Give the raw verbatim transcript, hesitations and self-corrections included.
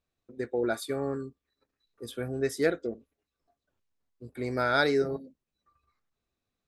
de población, eso es un desierto, un clima árido.